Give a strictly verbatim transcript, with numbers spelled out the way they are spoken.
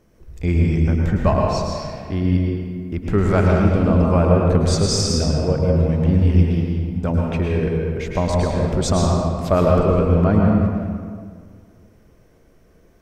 Et euh, plus basse. Et, et peut varier d'un endroit à l'autre comme ça si l'endroit est moins bien irrigué. Donc, euh, je pense qu'on peut s'en faire la preuve de même.